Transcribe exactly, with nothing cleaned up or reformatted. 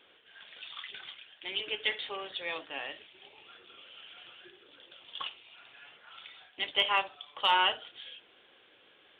Then you get their toes real good. And if they have claws,